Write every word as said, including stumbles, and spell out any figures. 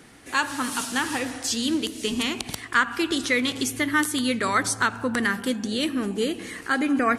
अब हम अपना हर्फ जीम लिखते हैं। आपके टीचर ने इस तरह से ये डॉट्स आपको बना के दिए होंगे। अब इन डॉट